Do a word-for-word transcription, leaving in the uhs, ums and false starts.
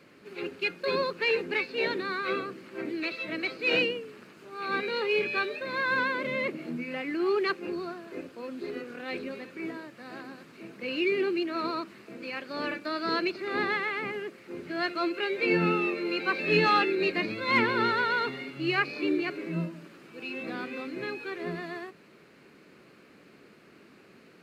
Que toca impresiona, me estremecí al oír cantar. La luna fue con su rayo de plata que iluminó de ardor todo mi ser, que comprendió mi pasión, mi deseo, y así me habló, brindándome un querer.